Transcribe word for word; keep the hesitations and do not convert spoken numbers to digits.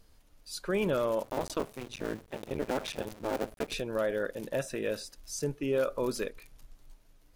Scrino also featured an introduction by the fiction writer and essayist Cynthia Ozick.